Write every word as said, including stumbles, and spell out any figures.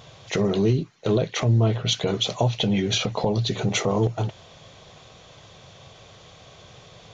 Generally, electron microscopes are often used for quality control and